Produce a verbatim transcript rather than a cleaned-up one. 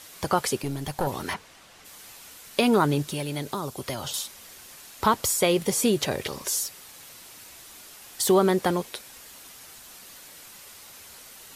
kaksituhattakaksikymmentäkolme. Englanninkielinen alkuteos. Pups Save the Sea Turtles. Suomentanut